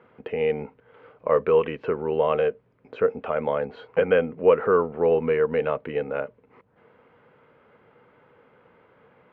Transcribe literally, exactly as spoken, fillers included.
maintain our ability to rule on it, certain timelines, and then what her role may or may not be in that.